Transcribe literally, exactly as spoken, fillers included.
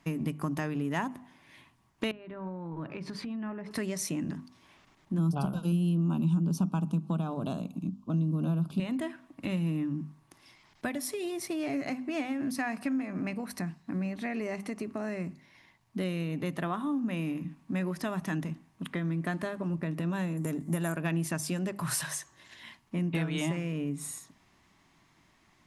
de, de contabilidad, pero eso sí no lo estoy haciendo. No Claro. estoy manejando esa parte por ahora de- con ninguno de los clientes. eh, pero sí, sí, es, es bien, o sea, es que me, me gusta. A mí en realidad este tipo de, de, de trabajo me, me gusta bastante, porque me encanta como que el tema de, de- de la organización de cosas. Qué bien. Entonces,